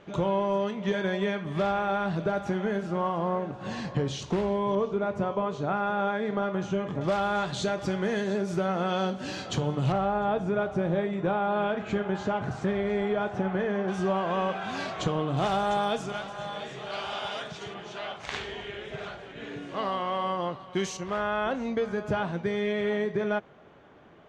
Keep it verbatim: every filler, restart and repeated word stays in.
کنگره وحدت میزان عشق قدرت باش ایمم شخ وحشت میزن چون حضرت حیدر که به شخصیت میزان چون حضرت دشمن بز تهدید